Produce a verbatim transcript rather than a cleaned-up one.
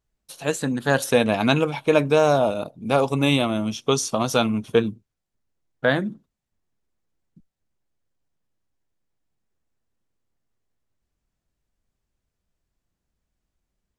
بس تحس ان فيها رساله. يعني انا اللي بحكي لك ده ده اغنيه مش قصه مثلا من فيلم. فاهم؟